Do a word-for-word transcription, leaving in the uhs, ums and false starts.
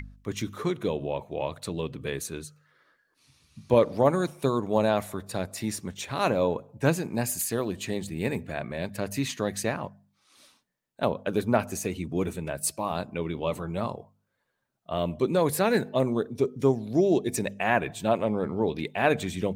but you could go walk-walk to load the bases. But runner at third, one out for Tatis Machado doesn't necessarily change the inning, Batman. Tatis strikes out. Oh, there's not to say he would have in that spot. Nobody will ever know. Um, but no, it's not an unwritten, the, the rule, it's an adage, not an unwritten rule. The adage is you don't